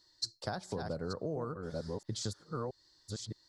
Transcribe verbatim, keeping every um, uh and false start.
cash flow better, or it's just her